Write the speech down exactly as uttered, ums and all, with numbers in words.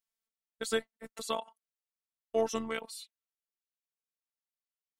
Sing the song, Orson Welles.